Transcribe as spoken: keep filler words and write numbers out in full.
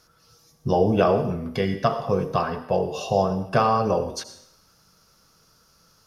老友唔記得去大埔漢家路